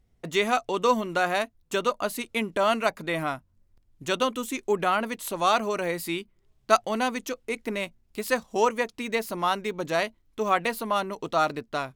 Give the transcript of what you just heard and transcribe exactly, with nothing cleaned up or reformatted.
ਅਜਿਹਾ ਉਦੋਂ ਹੁੰਦਾ ਹੈ ਜਦੋਂ ਅਸੀਂ ਇੰਟਰਨ ਰੱਖਦੇ ਹਾਂ। ਜਦੋਂ ਤੁਸੀਂ ਉਡਾਣ ਵਿੱਚ ਸਵਾਰ ਹੋ ਰਹੇ ਸੀ ਤਾਂ ਉਨ੍ਹਾਂ ਵਿੱਚੋਂ ਇੱਕ ਨੇ ਕਿਸੇ ਹੋਰ ਵਿਅਕਤੀ ਦੇ ਸਮਾਨ ਦੀ ਬਜਾਏ ਤੁਹਾਡੇ ਸਮਾਨ ਨੂੰ ਉਤਾਰ ਦਿੱਤਾ।